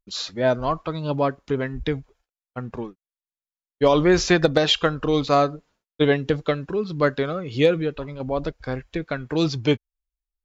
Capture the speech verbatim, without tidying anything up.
We are not talking about preventive control. We always say the best controls are preventive controls, but you know, here we are talking about the corrective controls bit.